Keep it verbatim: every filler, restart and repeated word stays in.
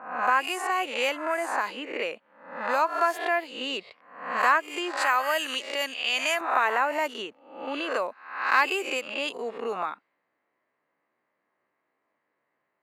ᱵᱟᱜᱮᱥᱟᱭ ᱜᱮᱞ ᱢᱚᱬᱮ ᱥᱟᱹᱦᱤᱛ ᱨᱮ ᱵᱞᱚᱠᱵᱟᱥᱴᱟᱨ ᱦᱤᱴ ᱫᱟᱜᱽ ᱫᱤ ᱪᱟᱣᱚᱞ ᱢᱤᱫᱴᱟᱝ ᱮᱱᱮᱢ ᱯᱟᱞᱟᱣ ᱞᱟᱹᱜᱤᱫ ᱩᱱᱤ ᱫᱚ ᱟᱹᱰᱤ ᱛᱮᱫ ᱜᱮᱭ ᱩᱯᱨᱩᱢᱟ ᱾